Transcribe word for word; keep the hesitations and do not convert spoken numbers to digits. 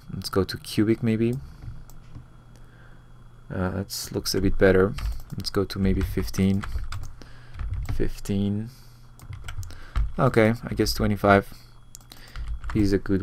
Let's go to cubic maybe. Uh, that looks a bit better. Let's go to maybe fifteen. fifteen. Okay, I guess twenty-five is a good